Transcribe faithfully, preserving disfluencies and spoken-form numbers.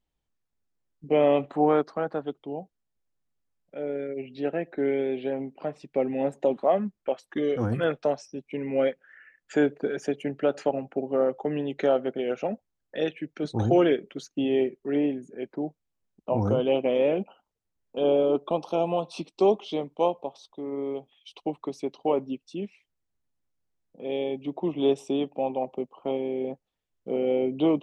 Ben, pour être honnête avec toi, euh, je dirais que j'aime principalement Instagram parce que en Oui, même temps, c'est une, moye- c'est, c'est une plateforme pour euh, communiquer avec les gens et tu peux oui, scroller tout ce qui est Reels et tout, donc euh, oui, les réels. Euh, contrairement à TikTok, j'aime pas parce que je trouve que c'est trop addictif et du coup, je l'ai essayé pendant à peu près euh, deux,